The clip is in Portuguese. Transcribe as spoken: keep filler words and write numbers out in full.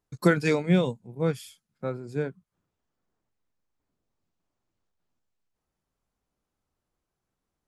quarenta e um mil, o roxo, estás a dizer?